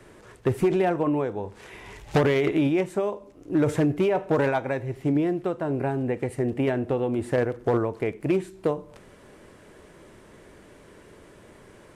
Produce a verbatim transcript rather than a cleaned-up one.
decirle algo nuevo. Por el, y eso lo sentía por el agradecimiento tan grande que sentía en todo mi ser por lo que Cristo